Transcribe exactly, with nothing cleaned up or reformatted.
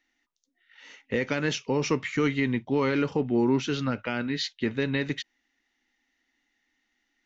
Έκανες όσο πιο γενικό έλεγχο μπορούσες να κάνεις και δεν έδειξες